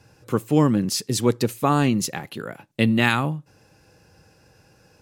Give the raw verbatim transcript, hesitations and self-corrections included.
Performance is what defines Acura. And now,